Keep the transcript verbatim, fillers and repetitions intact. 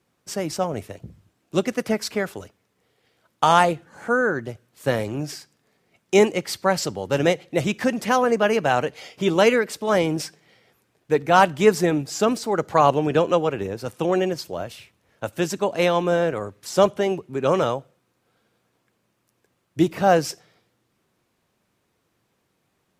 say he saw anything. Look at the text carefully. I heard things inexpressible. That man, now, he couldn't tell anybody about it. He later explains that God gives him some sort of problem. We don't know what it is, a thorn in his flesh, a physical ailment or something. We don't know. Because